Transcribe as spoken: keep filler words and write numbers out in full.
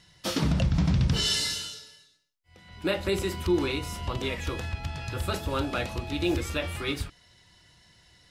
Matt plays this two ways on the actual. The first one by completing the slap phrase